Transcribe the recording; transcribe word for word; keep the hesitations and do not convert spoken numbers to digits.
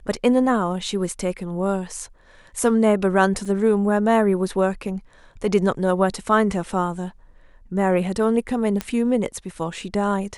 but in an hour she was taken worse. Some neighbour ran to the room where Mary was working. They did not know where to find her father. Mary had only come in a few minutes before she died.